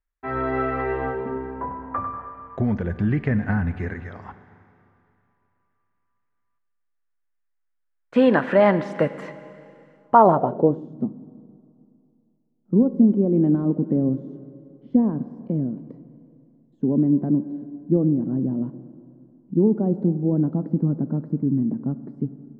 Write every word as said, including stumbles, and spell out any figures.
Kuuntelet Liken äänikirjaa. Tina Fränstedt, Palava kosto. Ruotsinkielinen alkuteos Charles Eld. Suomentanut Jonja Rajala. Julkaistu vuonna kaksituhattakaksikymmentäkaksi.